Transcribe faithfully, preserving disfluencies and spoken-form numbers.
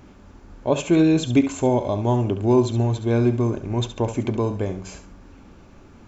Australia's Big Four are among the world's most valuable and most profitable banks